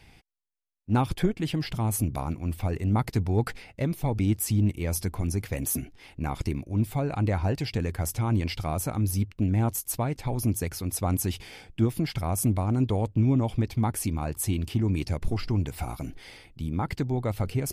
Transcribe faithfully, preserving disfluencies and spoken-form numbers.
Nach tödlichem Straßenbahnunfall in Magdeburg, M V B ziehen erste Konsequenzen. Nach dem Unfall an der Haltestelle Kastanienstraße am siebten März zweitausendsechsundzwanzig dürfen Straßenbahnen dort nur noch mit maximal zehn Kilometer pro Stunde fahren. Die Magdeburger Verkehrs